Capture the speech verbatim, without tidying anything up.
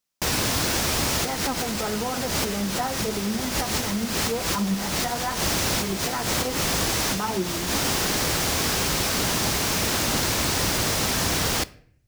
Se alza junto al borde occidental de la inmensa planicie amurallada del cráter Bailly.